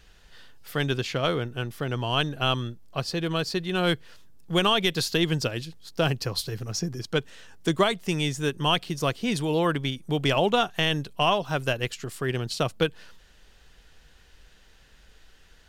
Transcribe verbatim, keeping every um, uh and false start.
friend of the show and, and friend of mine, um, I said to him, I said, you know, when I get to Stephen's age, don't tell Stephen I said this, but the great thing is that my kids like his will already be will be older, and I'll have that extra freedom and stuff. But